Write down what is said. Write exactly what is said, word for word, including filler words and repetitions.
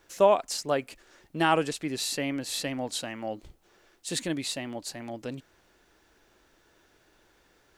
thoughts. Like, now it'll just be the same as same old, same old. It's just going to be same old, same old. Then